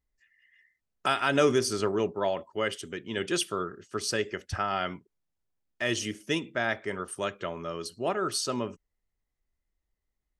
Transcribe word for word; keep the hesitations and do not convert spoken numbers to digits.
I, I know this is a real broad question, but, you know, just for, for sake of time, as you think back and reflect on those, what are some of